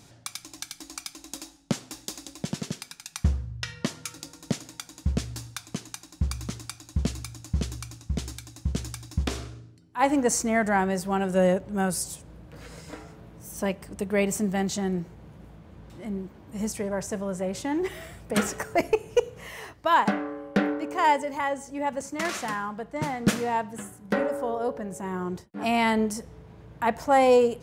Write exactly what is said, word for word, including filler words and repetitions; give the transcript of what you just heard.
I think the snare drum is one of the most, it's like the greatest invention in the history of our civilization, basically. But because it has, you have the snare sound, but then you have this beautiful open sound. And I play